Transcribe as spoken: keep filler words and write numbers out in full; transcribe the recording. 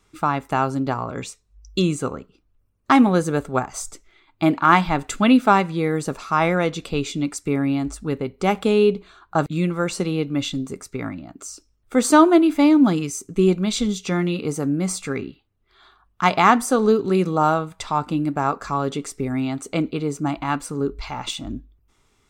five thousand dollars easily. I'm Elizabeth West, and I have twenty-five years of higher education experience with a decade of university admissions experience. For so many families, the admissions journey is a mystery. I absolutely love talking about college experience, and it is my absolute passion.